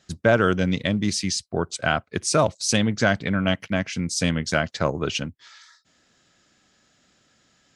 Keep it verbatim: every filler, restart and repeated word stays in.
better than the N B C Sports app itself. Same exact internet connection, same exact television.